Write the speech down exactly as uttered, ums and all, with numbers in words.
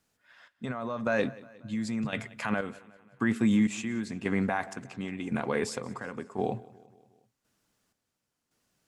You know, I love that using like kind of briefly used shoes and giving back to the community in that way is so incredibly cool.